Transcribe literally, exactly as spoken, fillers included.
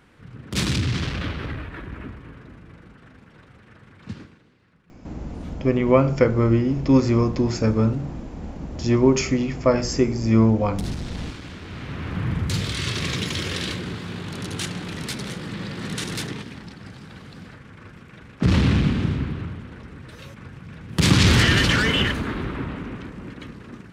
twenty-one February two thousand twenty-seven, zero three five six zero one.